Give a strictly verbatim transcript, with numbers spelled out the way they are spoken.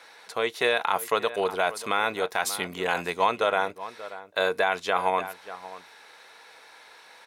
هایی که افراد قدرتمند یا تصمیم گیرندگان دارند در جهان